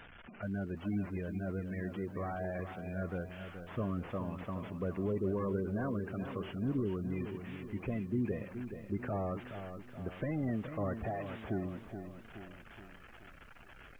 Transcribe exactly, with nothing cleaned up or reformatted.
another Jeezy, another Mary J. Blige, another so and so and so and so. But the way the world is now when it comes to social media with music, you can't do that because the fans are attached to